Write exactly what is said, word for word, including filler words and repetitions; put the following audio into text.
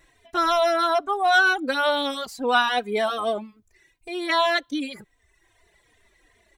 pobłogosławią, jakich